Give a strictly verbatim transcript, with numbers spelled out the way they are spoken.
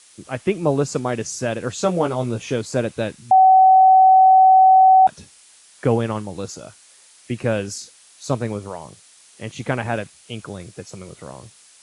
I think Melissa might have said it, or someone on the show said it, that go in on Melissa because something was wrong. And she kind of had an inkling that something was wrong.